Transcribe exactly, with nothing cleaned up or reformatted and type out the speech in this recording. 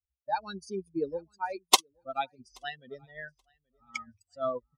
That one seems to be a little tight, but I can slam it in there. Um, so